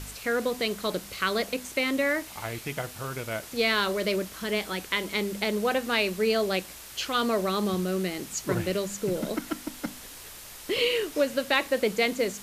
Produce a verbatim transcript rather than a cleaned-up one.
terrible thing called a palate expander. I think I've heard of that. Yeah, where they would put it like, and, and, and one of my real like trauma-rama moments from right. middle school was the fact that the dentist